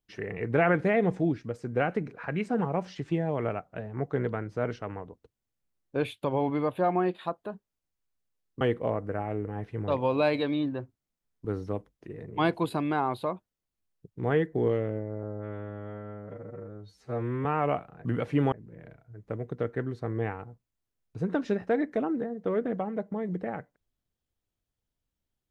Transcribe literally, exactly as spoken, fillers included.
يعني الدراع بتاعي ما فيهوش، بس الدراعات الحديثه ما اعرفش فيها ولا لا، يعني ممكن نبقى نسرش على الموضوع ده. ايش، طب هو بيبقى فيها مايك حتى؟ مايك، اه الدراع اللي معايا فيه طب مايك. والله جميل ده. بالظبط يعني. مايك وسماعة صح؟ مايك و سماعة، لا بيبقى فيه مايك، انت ممكن تركب له سماعة، بس انت مش هتحتاج الكلام ده، يعني انت اوريدي هيبقى عندك مايك بتاعك.